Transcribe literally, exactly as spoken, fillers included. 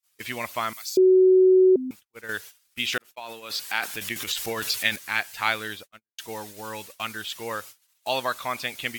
If you want to find my Twitter, be sure to follow us at the Duke of Sports and at Tyler's underscore world underscore. All of our content can be